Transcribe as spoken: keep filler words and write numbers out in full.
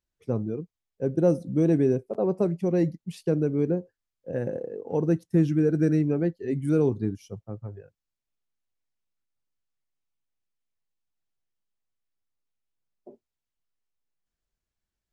planlıyorum. E, biraz böyle bir hedef var ama tabii ki oraya gitmişken de böyle e, oradaki tecrübeleri deneyimlemek e, güzel olur diye düşünüyorum kankam yani.